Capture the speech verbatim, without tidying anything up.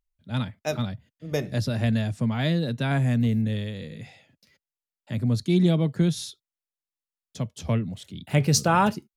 Nej, nej, nej, nej. Men, altså, han er for mig, der er han en... Øh, han kan måske lige op og kysse top tolv måske. Han kan starte